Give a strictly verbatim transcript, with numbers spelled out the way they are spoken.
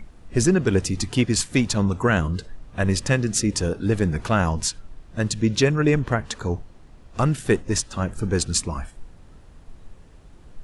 His inability to keep his feet on the ground and his tendency to live in the clouds and to be generally impractical unfit this type for business life.